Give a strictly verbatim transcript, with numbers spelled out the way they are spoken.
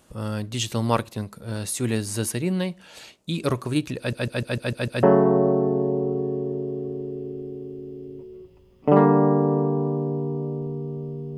диджитал-маркетинг с Юлией Засариной и руководитель